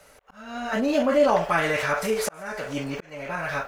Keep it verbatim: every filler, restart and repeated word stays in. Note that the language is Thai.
อันนี้ยังไม่ได้ลองไปเลยครับที่ซาวน่ากับยิมนี้เป็นยังไงบ้างนะครับ